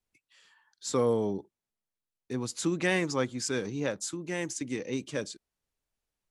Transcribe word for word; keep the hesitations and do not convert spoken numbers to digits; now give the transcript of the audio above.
So it was two games, like you said. He had two games to get eight catches.